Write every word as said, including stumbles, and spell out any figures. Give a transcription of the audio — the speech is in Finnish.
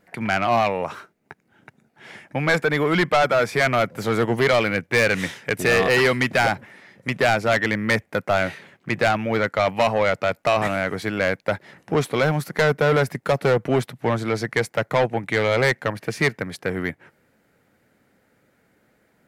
Kymän alla. Mun mielestä niinku ylipäätään olisi hienoa, että se olisi joku virallinen termi. Että se no. ei, ei ole mitään, mitään sääkelin mettä tai mitään muitakaan vahoja tai tahnoja kuin silleen, että puistolehmusta käytetään yleisesti kato- ja puistopuuna, sillä se kestää kaupunkioloja leikkaamista ja siirtämistä hyvin.